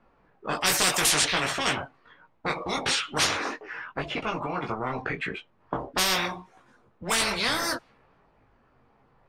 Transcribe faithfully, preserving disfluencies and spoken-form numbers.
Uh, I thought this was kind of fun. Uh, oops, I keep on going to the wrong pictures. Um, when you're